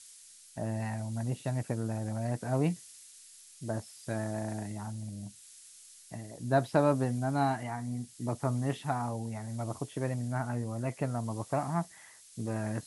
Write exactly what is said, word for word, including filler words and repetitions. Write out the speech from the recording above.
آه وماليش يعني في الروايات قوي. بس آه يعني آه ده بسبب ان انا يعني بطنشها، او يعني ما باخدش بالي منها قوي، ولكن لما بقرأها